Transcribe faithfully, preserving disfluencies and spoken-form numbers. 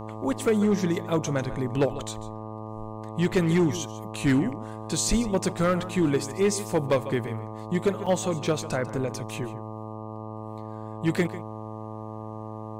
which were usually automatically blocked. You can use Q to see what the current queue list is for buff giving. You can also just type the letter Q. You can